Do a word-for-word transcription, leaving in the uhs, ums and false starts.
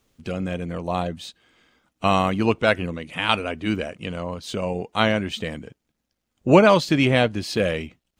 done that in their lives. Uh, you look back and you're like, how did I do that? You know, so I understand it. What else did he have to say